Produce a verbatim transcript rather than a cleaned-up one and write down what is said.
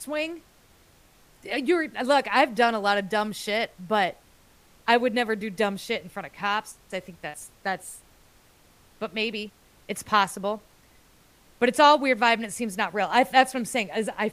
swing. You're look, I've done a lot of dumb shit, but I would never do dumb shit in front of cops. I think that's that's but maybe it's possible. But it's all weird vibe and it seems not real. I, that's what I'm saying. Is I